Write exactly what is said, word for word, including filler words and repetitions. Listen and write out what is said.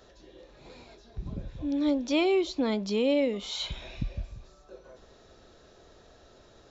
надеюсь надеюсь